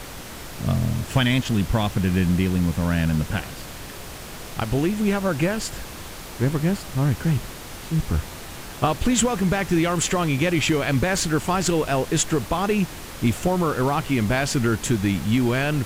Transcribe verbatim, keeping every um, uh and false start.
uh, financially profited in dealing with Iran in the past. I believe we have our guest. We have our guest? All right, great. Super. Uh, please welcome back to the Armstrong and Getty Show, Ambassador Faisal al-Istrabadi, the former Iraqi ambassador to the U N,